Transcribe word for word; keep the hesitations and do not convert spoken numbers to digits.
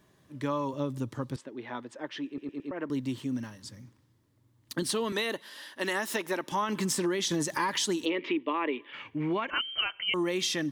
go of the purpose that we have. It's actually incredibly dehumanizing. And so amid an ethic that upon consideration is actually anti-body, what operation